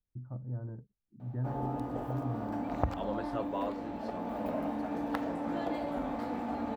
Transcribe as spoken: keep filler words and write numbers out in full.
ka- yani genel olarak düşünüyorum yani. Ama mesela bazı insanlar var. Bir tane insan var.